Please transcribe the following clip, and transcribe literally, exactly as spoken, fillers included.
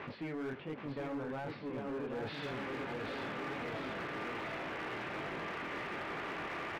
See, we're taking down the last little bit of this.